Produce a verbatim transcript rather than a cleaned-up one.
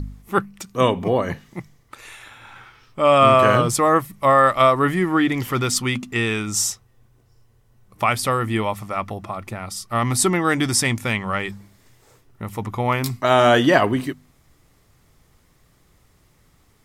For oh, boy. uh, okay. So our, our uh, review reading for this week is five-star review off of Apple Podcasts. I'm assuming we're going to do the same thing, right? We're going to flip a coin? Uh, yeah, we could.